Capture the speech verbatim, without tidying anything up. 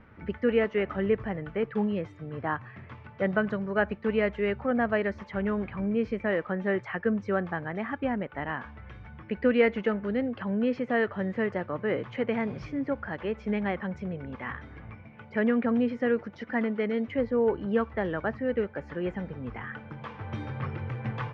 빅토리아주에 건립하는 데 동의했습니다. 연방정부가 빅토리아주의 코로나 바이러스 전용 격리시설 건설 자금 지원 방안에 합의함에 따라 빅토리아주 정부는 격리시설 건설 작업을 최대한 신속하게 진행할 방침입니다. 전용 격리시설을 구축하는 데는 최소 이억 달러가 소요될 것으로 예상됩니다.